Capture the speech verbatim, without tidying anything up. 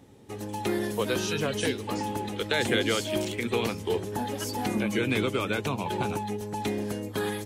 我再试一下这个吧，这戴起来就要轻轻松很多。感觉哪个表带更好看呢？